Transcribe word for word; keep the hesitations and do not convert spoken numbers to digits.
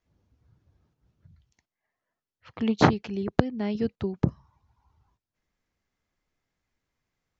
включи клипы на ютуб